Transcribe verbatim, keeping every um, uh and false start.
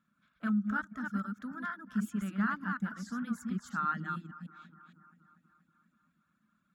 È un portafortuna che si regala a persone speciali.